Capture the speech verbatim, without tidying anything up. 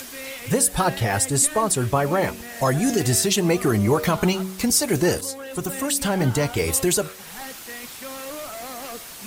This podcast is sponsored by Ramp. Are you the decision maker in your company? Consider this. For the first time in decades, there's a